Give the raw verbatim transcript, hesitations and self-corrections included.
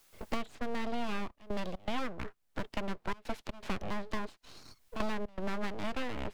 personalidad en el idioma, porque no puedes expresar las dos de la misma manera. Es